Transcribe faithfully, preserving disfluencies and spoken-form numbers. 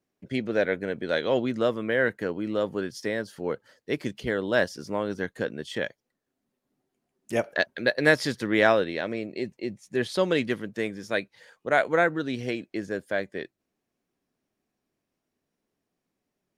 people that are going to be like, oh, we love America, we love what it stands for. They could care less as long as they're cutting the check. Yep. And that's just the reality. I mean, it, it's there's so many different things. It's like what I what I really hate is the fact that